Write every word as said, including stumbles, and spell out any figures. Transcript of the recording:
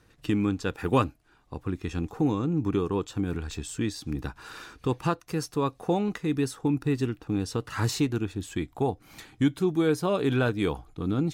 긴 문자 백 원, 어플리케이션 콩은 무료로 참여를 하실 수 있습니다. 또 팟캐스트와 콩 케이비에스 홈페이지를 통해서 다시 들으실 수 있고 유튜브에서 일라디오 또는